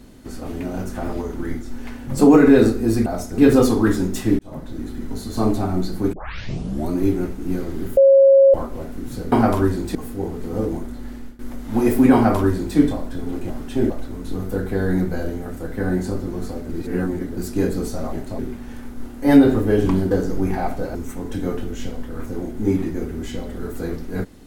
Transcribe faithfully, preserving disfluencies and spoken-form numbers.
So, you know, that's kind of what it reads. So what it is, is it gives us a reason to talk to these people. So sometimes if we one, even if, you know, if park, like we've said, we don't have a reason to before with the other ones. We, if we don't have a reason to talk to them, we can opportunity to talk to them. So if they're carrying a bedding or if they're carrying something that looks like these air, this gives us that opportunity. And the provision is that we have to for, to go to a shelter if they need to go to a shelter if they if